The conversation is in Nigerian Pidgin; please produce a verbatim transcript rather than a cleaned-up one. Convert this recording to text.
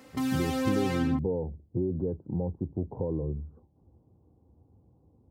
dey play with ball wey get multiple colors.